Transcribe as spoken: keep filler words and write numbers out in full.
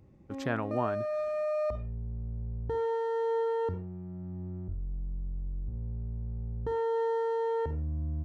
of channel one.